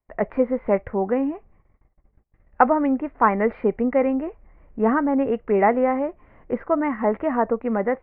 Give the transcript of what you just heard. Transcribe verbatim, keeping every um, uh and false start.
अच्छे से सेट हो गए हैं। अब हम इनकी फाइनल शेपिंग करेंगे। यहाँ मैंने एक पेड़ा लिया है, इसको मैं हल्के हाथों की मदद